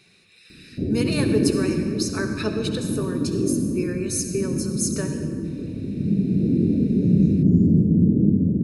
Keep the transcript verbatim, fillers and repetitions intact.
Many of its writers are published authorities in various fields of study.